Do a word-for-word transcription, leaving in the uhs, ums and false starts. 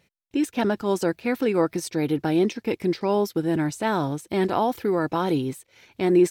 These chemicals are carefully orchestrated by intricate controls within our cells and all through our bodies, and these